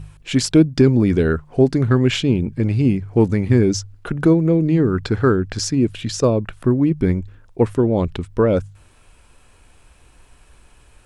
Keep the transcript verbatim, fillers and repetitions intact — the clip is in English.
She stood dimly there, holding her machine, and he, holding his, could go no nearer to her to see if she sobbed for weeping or for want of breath.